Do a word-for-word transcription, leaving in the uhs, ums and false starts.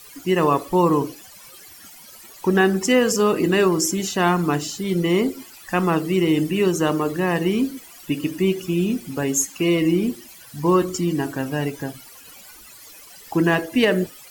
mpira wa polo. Kuna mchezo inayohusisha mashine kama vile mbio za magari, pikipiki, baiskeli, boti na kadhalika. Kuna pia